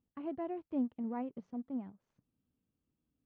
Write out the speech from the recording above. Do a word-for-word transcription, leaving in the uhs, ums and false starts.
I had better think and write of something else."